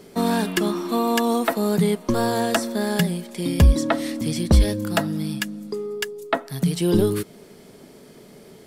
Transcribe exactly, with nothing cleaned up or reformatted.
Alcohol for the past five days. Did you check on me? Now did you look?